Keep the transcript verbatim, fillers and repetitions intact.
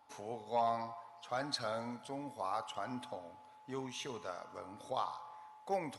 佛光传承中华传统优秀的文化，共同